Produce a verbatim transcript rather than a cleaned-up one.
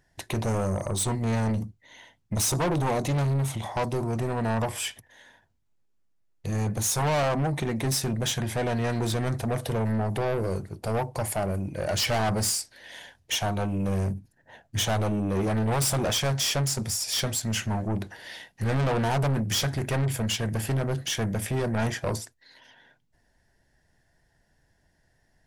كده أظن يعني. بس برضه أدينا هنا في الحاضر وأدينا ما نعرفش. آه، بس هو ممكن الجنس البشري فعلا ينجو زي ما أنت ما قلت لو الموضوع توقف على الأشعة بس، مش على ال مش على ال يعني نوصل لأشعة الشمس بس الشمس مش موجودة. إنما لو انعدمت بشكل كامل فمش هيبقى فيه نبات، مش هيبقى فيه معيشة أصلا.